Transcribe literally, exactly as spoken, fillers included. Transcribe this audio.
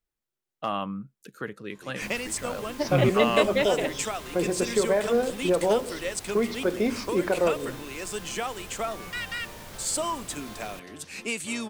um, the critically acclaimed. And it's no wonder Presenza Verde, llavors, fruits petits I carrons. As a jolly trolley. So, Toontowners, if you